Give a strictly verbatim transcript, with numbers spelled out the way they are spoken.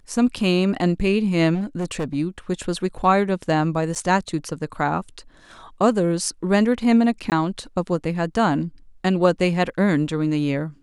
Some came and paid him the tribute which was required of them by the statutes of the craft. Others rendered him an account of what they had done and what they had earned during the year.